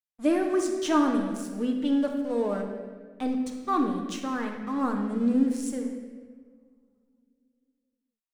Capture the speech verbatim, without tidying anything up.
There was Johnny sweeping the floor, and Tommy trying on the new suit.